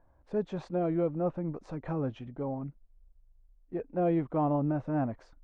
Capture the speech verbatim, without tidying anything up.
Said just now you have nothing but psychology to go on. Yet now you've gone on mathematics.